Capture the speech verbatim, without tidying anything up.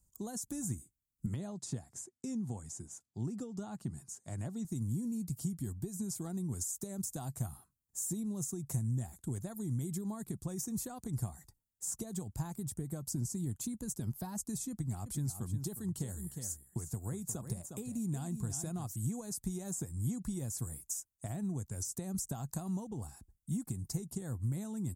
less busy. Mail checks, invoices, legal documents, and everything you need to keep your business running with Stamps dot com. Seamlessly connect with every major marketplace and shopping cart. Schedule package pickups and see your cheapest and fastest shipping options from different carriers, with rates up to eighty-nine percent off U S P S and U P S rates. And with the Stamps dot com mobile app, you can take care of mailing and